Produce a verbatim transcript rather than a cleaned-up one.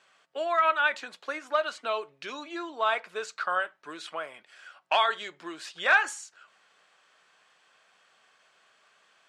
Or on iTunes, please let us know, do you like this current Bruce Wayne? Are you Bruce yes